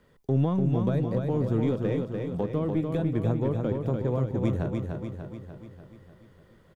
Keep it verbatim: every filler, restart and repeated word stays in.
Umang mobile এপৰ জৰিয়তে বতৰ বিজ্ঞান বিভাগৰ তথ্য সেৱাৰ সুবিধা